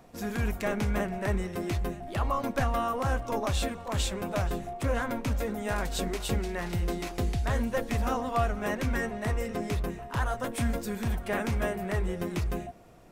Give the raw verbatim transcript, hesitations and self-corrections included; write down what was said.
Sürürken məndən eləyirdi, yaman bəlalar dolaşır başımda. Görəm bu dünya kimi kimdən eləyir. Məndə bir hal var, məni məndən eləyir. Arada güldürür, qəm məndən eləyir.